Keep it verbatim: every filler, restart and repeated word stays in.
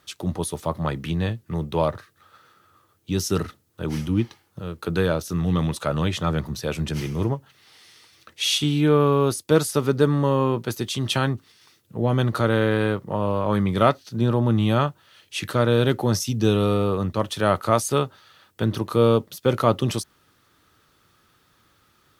și cum pot să o fac mai bine, nu doar yes sir, I will do it, că de-aia sunt mult mai mulți ca noi și nu avem cum să-i ajungem din urmă. Și uh, sper să vedem uh, peste cinci ani oameni care uh, au emigrat din România și care reconsideră întoarcerea acasă, pentru că sper că atunci o să...